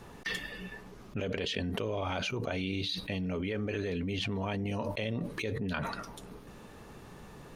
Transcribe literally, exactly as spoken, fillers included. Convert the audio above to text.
Representó a su país en noviembre del mismo año en Vietnam.